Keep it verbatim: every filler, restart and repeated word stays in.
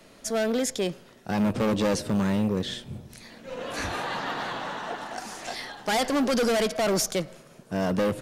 Свой английский? I apologize for my English. Поэтому буду говорить по-русски. Uh,